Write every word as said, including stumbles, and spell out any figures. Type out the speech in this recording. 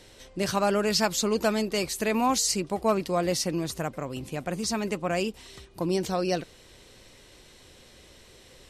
Deja valores absolutamente extremos y poco habituales en nuestra provincia. Precisamente por ahí comienza hoy el